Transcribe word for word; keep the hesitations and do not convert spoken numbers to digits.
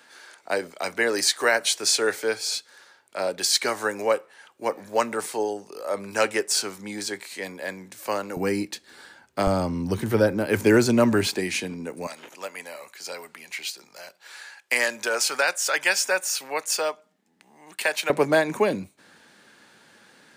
I've I've barely scratched the surface, uh, discovering what what wonderful um, nuggets of music and, and fun await. Um, looking for that. If there is a number station one, let me know, because I would be interested in that. And uh, so that's, I guess that's what's up, catching up with Matt and Quinn.